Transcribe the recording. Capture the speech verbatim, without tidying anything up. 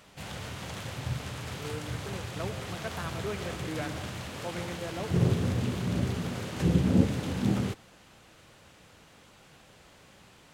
เออแล้วมันก็ตามมาด้วยเงินเดือนพอเป็นเงินเดือนแล้ว